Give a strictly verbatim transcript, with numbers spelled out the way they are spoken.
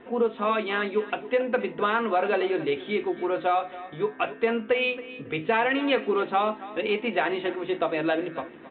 कुरो छ यहाँ यो अत्यन्त विद्वान वर्गले यो लेखिएको कुरो छ, यो अत्यन्तै विचारणीय कुरो छ र यति जानिसकेपछि तपाईहरुलाई पनि